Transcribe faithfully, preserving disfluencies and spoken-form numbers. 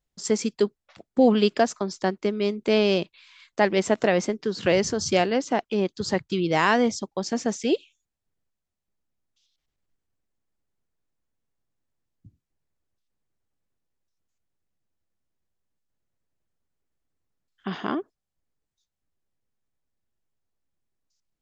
sé si tú publicas constantemente, tal vez a través en tus redes sociales, a- eh, tus actividades o cosas así. Ajá.